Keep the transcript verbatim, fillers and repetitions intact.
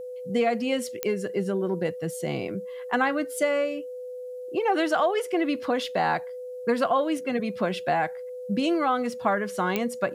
The idea is, is, is a little bit the same. And I would say, you know, there's always going to be pushback. There's always going to be pushback. Being wrong is part of science, but